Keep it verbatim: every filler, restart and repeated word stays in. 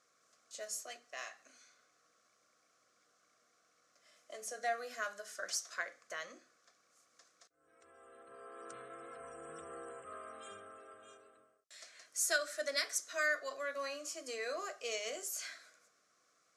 just like that. And so there we have the first part done. So for the next part, what we're going to do is